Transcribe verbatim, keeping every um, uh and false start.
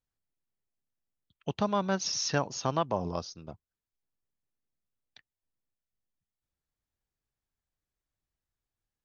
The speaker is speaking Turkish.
O tamamen se- sana bağlı aslında.